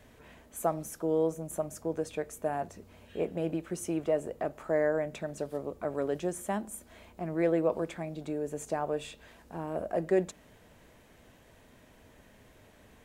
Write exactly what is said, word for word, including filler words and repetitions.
some schools and some school districts that it may be perceived as a prayer in terms of a religious sense, and really what we're trying to do is establish uh, a good